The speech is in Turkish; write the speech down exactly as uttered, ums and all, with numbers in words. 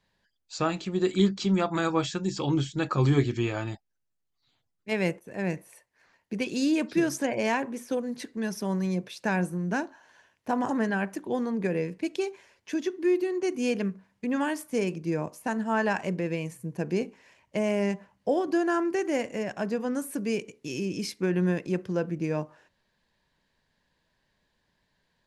Sanki bir de ilk kim yapmaya başladıysa onun üstüne kalıyor gibi yani. Evet, evet. Bir de iyi Ki- yapıyorsa eğer bir sorun çıkmıyorsa onun yapış tarzında tamamen artık onun görevi. Peki çocuk büyüdüğünde diyelim üniversiteye gidiyor. Sen hala ebeveynsin tabii. Ee, O dönemde de e, acaba nasıl bir i- iş bölümü yapılabiliyor?